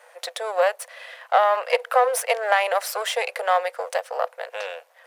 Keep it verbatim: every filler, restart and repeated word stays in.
to do with, um, it comes in line of socio-economical development. Mm.